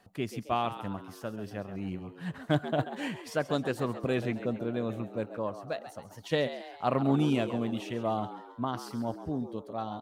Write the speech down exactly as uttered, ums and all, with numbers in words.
che si parte, ma chissà dove si arriva, chissà quante sorprese incontreremo sul percorso. Beh, insomma, se c'è armonia, come diceva Massimo, appunto, tra